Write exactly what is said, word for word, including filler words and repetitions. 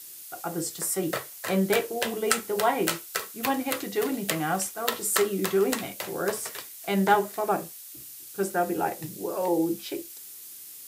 for others to see. And that will lead the way. You won't have to do anything else. They'll just see you doing that, Taurus, and they'll follow. Because they'll be like, whoa, check,